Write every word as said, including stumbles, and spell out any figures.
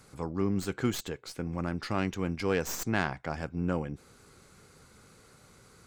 of a room's acoustics than when I'm trying to enjoy a snack I have no in.